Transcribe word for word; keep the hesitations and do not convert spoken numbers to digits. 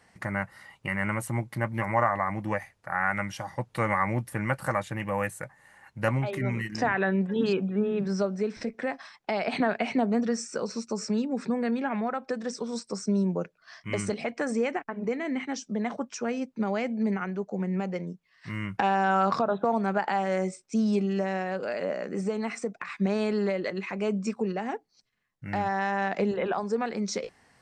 انا يعني انا مثلا ممكن ابني عمارة على عمود واحد، انا مش هحط عمود في المدخل عشان يبقى واسع. ده ممكن ايوه ال... فعلا، دي دي بالظبط دي الفكره. آه، احنا احنا بندرس اسس تصميم، وفنون جميله عماره بتدرس اسس تصميم برضه. بس مم. الحته الزياده عندنا ان احنا ش- بناخد شويه مواد من عندكم من مدني. مم. آه خرسانه بقى، ستيل، آه آه، ازاي نحسب احمال ال- الحاجات دي كلها. مم. آه ال- الانظمه الانشائيه